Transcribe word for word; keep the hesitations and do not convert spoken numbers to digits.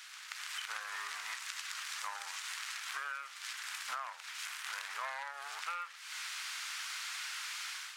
Say no this, no, the oldest.